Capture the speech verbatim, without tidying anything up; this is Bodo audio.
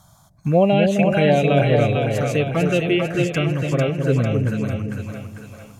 मना सिंघाया लाह'राव सासे पान्जाबी खृष्टान नखराव जोनोम मोन्दोंमोन।